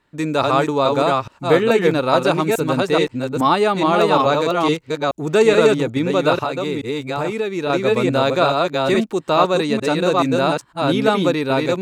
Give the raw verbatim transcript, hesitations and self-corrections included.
ದಿಂದ ಹಾಡುವಾಗ ಬೆಳ್ಳಗಿನ ರಾಜಹಂಸದಂತೆ ಮಾಯಾಮಾಳವ ರಾಗಕ್ಕೆ ಉದಯರವಿಯ ಬಿಂಬದ ಹಾಗೆ ಭೈರವಿ ರಾಗ ಬಂದಾಗ ಕೆಂಪು ತಾವರೆಯ ಚಂದದಿಂದ ನೀಲಾಂಬರಿ ರಾಗ